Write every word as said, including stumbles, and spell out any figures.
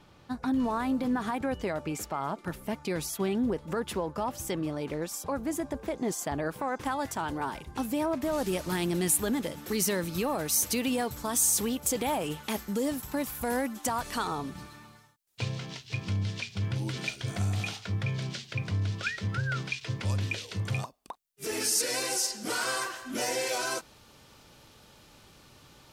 Unwind in the Hydrotherapy Spa, perfect your swing with virtual golf simulators, or visit the fitness center for a Peloton ride. Availability at Langham is limited. Reserve your Studio Plus suite today at live preferred dot com. This is my layup.